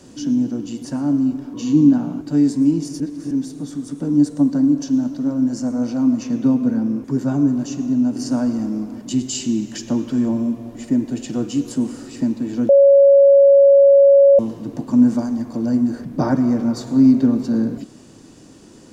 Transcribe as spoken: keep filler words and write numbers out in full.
naszymi rodzicami. Dzina to jest miejsce, w którym w sposób zupełnie spontaniczny, naturalny zarażamy się dobrem, wpływamy na siebie nawzajem. Dzieci kształtują świętość rodziców, świętość rodziców do pokonywania kolejnych barier na swojej drodze.